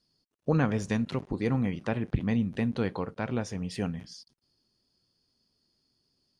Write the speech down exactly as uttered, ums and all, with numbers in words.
Una vez dentro pudieron evitar el primer intento de cortar las emisiones.